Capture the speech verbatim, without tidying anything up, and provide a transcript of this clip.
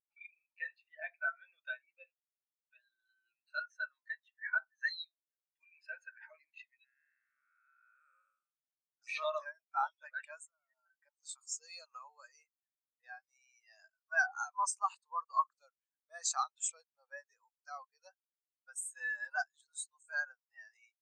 كانش في اجدع منه تقريبا في المسلسل، وما كانش في حد زيه طول المسلسل بيحاول يمشي بالشرف. يعني انت عندك كذا كذا شخصيه اللي هو ايه يعني مصلحته برضه اكتر، ماشي عنده شويه مبادئ وبتاع وكده، بس لا جون سنو فعلا يعني